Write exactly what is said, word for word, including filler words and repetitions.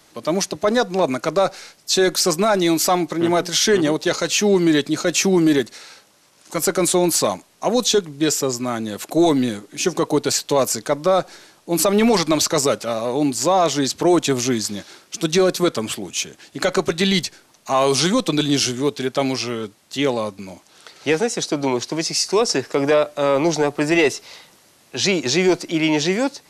Потому что, понятно, ладно, когда человек в сознании, он сам принимает решение, вот я хочу умереть, не хочу умереть, в конце концов он сам. А вот человек без сознания, в коме, еще в какой-то ситуации, когда он сам не может нам сказать, а он за жизнь, против жизни. Что делать в этом случае? И как определить, а живет он или не живет, или там уже тело одно? Я, знаете, что думаю? Что в этих ситуациях, когда э, нужно определять, жи, живет или не живет,